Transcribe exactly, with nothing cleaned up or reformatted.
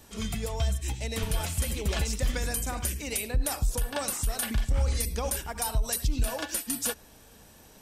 We B O S and then one second one step at a time. It ain't enough, so run, son. Before you go, I gotta let you know you took